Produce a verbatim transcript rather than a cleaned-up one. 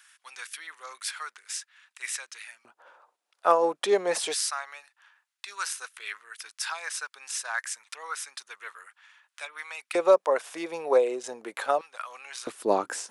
When the three rogues heard this, they said to him, "Oh, dear Mister Simon, do us the favor to tie us up in sacks and throw us into the river, that we may give up our thieving ways and become the owners of flocks."